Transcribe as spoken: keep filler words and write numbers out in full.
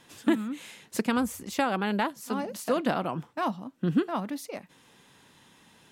Mm. Så kan man köra med den där, så, ja, så dör de. Jaha, mm-hmm. ja du ser.